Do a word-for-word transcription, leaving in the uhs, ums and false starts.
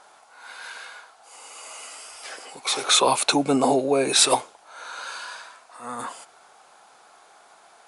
Looks like soft tubing the whole way, so uh,